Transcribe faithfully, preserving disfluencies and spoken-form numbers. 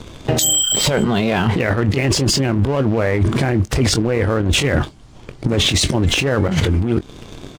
Certainly, yeah. Yeah, her dancing scene on Broadway kind of takes away her in the chair. Unless she spun the chair around and really